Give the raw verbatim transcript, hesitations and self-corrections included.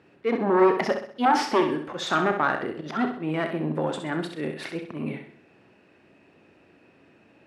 den måde, altså indstillet på samarbejde langt mere end vores nærmeste slægtninge.